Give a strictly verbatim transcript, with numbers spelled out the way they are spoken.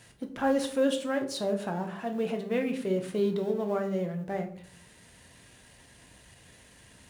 It pays first rate so far, and we had very fair feed all the way there and back.